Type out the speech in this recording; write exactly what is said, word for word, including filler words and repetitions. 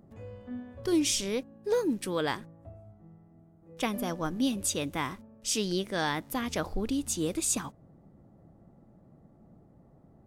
顿时愣住了。站在我面前的是一个扎着蝴蝶结的小